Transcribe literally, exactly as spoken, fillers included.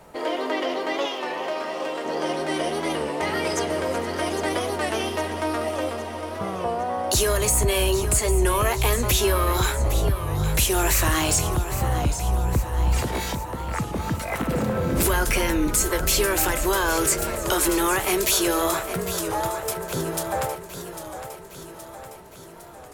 You're listening to Nora En Pure, Purified. Welcome to the purified world of Nora En Pure.